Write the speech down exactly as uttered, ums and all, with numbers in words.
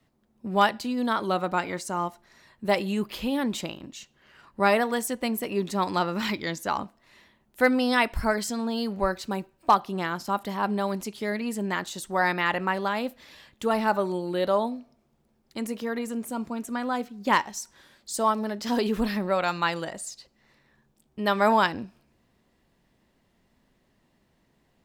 What do you not love about yourself that you can change? Write a list of things that you don't love about yourself. For me, I personally worked my fucking ass off to have no insecurities, and that's just where I'm at in my life. Do I have a little insecurities in some points in my life? Yes. So I'm going to tell you what I wrote on my list. Number one,